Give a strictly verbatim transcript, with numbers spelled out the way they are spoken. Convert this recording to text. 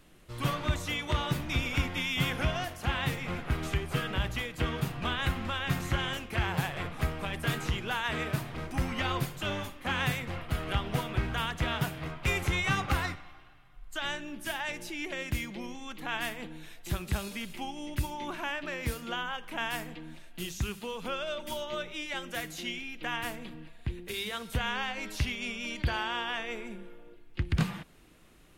漆黑的舞台，长长的布幕还没有拉开，你是否和我一样在期待，一样在期待？